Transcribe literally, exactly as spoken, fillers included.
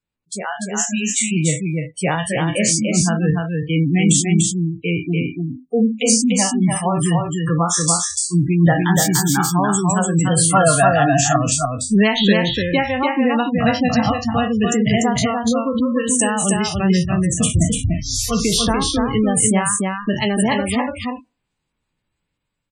加加必须也也加加 S S habe habe den Menschen umessen nach Hause gemacht und bin dann anschließend nach Hause und habe mir das Feuerwerk angeschaut. Sehr schön. Ja, wir hoffen, wir machen euch heute auch Freude mit dem Elterntalk. Du bist da und ich war mit damit zu sprechen. Und wir starten in das Jahr mit einer sehr bekannten